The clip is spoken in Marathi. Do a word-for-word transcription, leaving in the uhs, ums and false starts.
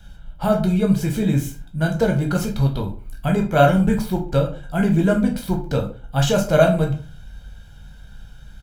हा दुय्यम सिफिलीस नंतर विकसित होतो आणि प्रारंभिक सुप्त आणि विलंबित सुप्त अशा स्तरांमध्ये